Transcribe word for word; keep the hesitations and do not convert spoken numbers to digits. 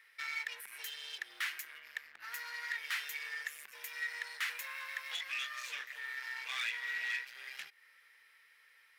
Ultimate Circle, Volume one.